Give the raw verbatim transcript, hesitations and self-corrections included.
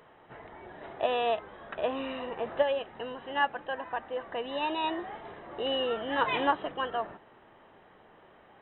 Eh, eh, estoy emocionada por todos los partidos que vienen y no, no sé cuánto